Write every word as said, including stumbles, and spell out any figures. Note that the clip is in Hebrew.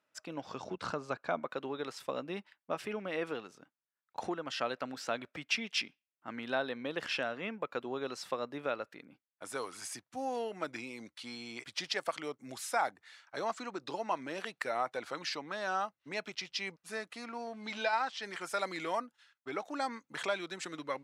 נוכחות חזקה בכדורגל הספרדי ואפילו מעבר לזה. קחו למשל את המושג פיצ'יצ'י, המילה למלך שערים בכדורגל הספרדי והלטיני. אז זהו, זה סיפור מדהים, כי פיצ'יצ'י הפך להיות מושג. היום אפילו בדרום אמריקה, אתה לפעמים שומע מי הפיצ'יצ'י, זה כאילו מילה שנכנסה למילון, ולא כולם בכלל יודעים שמדובר